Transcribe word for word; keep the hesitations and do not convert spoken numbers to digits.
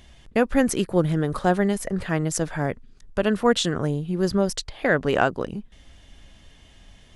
No prince equaled him in cleverness and kindness of heart, but unfortunately he was most terribly ugly.